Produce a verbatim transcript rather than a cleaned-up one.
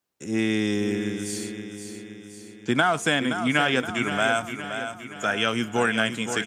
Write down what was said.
is. See, now it's saying, you know how you have to do the math? It's like, yo, he was born in nineteen sixty.